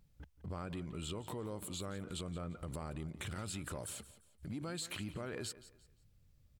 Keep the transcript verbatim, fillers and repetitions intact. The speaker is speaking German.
Wadim Sokolow sein, sondern Wadim Krasikow. Wie bei Skripal es